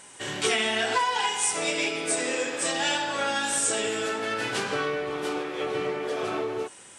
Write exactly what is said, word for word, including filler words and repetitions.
Can I speak to Deborah Sue?